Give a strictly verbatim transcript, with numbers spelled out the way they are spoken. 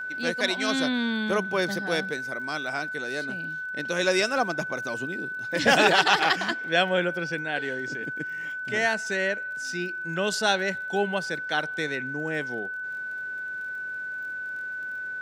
Y es cariñosa, mm, pero pues, se puede pensar mal, ajá, que la Diana. Sí. Entonces la Diana la mandas para Estados Unidos. Veamos el otro escenario, dice. ¿Qué hacer si no sabes cómo acercarte de nuevo?